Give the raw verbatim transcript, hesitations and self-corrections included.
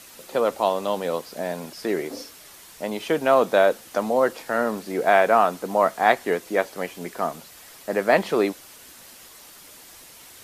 Taylor polynomials and series. And you should know that the more terms you add on, the more accurate the estimation becomes. And eventually,